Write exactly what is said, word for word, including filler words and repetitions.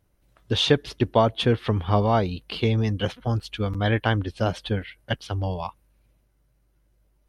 The ship's departure from Hawaii came in response to a maritime disaster at Samoa.